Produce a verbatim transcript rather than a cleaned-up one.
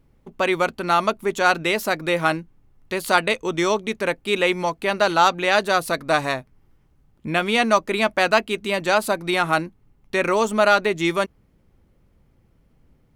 ਪਰਿਵਰਤਨਾਤਮਕ ਵਿਚਾਰ ਦੇ ਸਕਦੇ ਹਨ ਤੇ ਸਾਡੇ ਉਦਯੋਗ ਦੀ ਤਰੱਕੀ ਲਈ ਮੌਕਿਆਂ ਦਾ ਲਾਭ ਲਿਆ ਜਾ ਸਕਦਾ ਹੈ। ਨਵੀਆਂ ਨੌਕਰੀਆਂ ਪੈਦਾ ਕੀਤੀਆਂ ਜਾ ਸਕਦੀਆਂ ਹਨ ਤੇ ਰੋਜ਼ਮਰ੍ਹਾ ਦੇ ਜੀਵਨ